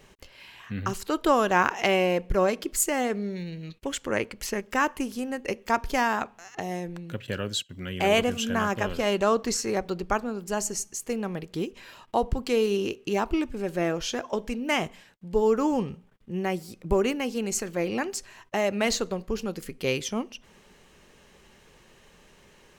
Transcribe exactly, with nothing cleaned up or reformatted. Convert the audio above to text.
Mm-hmm. Αυτό τώρα ε, προέκυψε, πώς προέκυψε, κάτι γίνεται, κάποια, ε, κάποια ερώτηση πρέπει να γίνει έρευνα, κάποια ερώτηση από το Department of Justice στην Αμερική, όπου και η, η Apple επιβεβαίωσε ότι ναι, μπορούν να, μπορεί να γίνει surveillance ε, μέσω των push notifications,